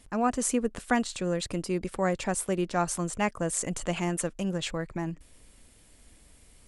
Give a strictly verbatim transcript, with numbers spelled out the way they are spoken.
I want to see what the French jewelers can do before I trust Lady Jocelyn's necklace into the hands of English workmen.